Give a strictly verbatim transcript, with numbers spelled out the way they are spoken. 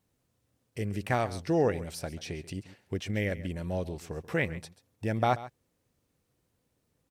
In Vicar's drawing of Saliceti, which may have been a model for a print, the